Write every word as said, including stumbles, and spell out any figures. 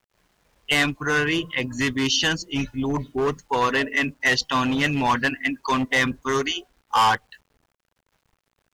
Temporary exhibitions include both foreign and Estonian modern and contemporary art.